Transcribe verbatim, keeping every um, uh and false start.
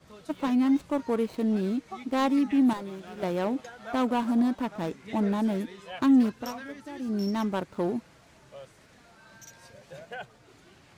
finance कर्परेशननि गारि बीमानि बिलाइयाव दावगाहोनो थाखाय अन्नानै आंनि प्राइभेट गारिनि नाम्बारखौ